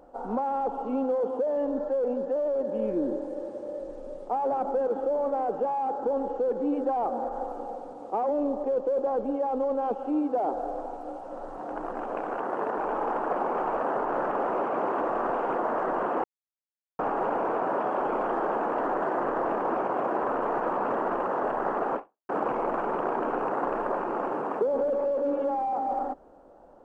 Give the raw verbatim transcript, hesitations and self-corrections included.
más inocente y débil, a la persona ya concebida, aunque todavía no nacida.